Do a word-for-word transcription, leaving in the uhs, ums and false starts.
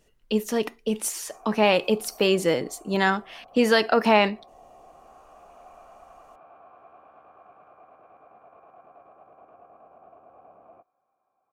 It's like, it's, okay, it's phases, you know? He's like, okay.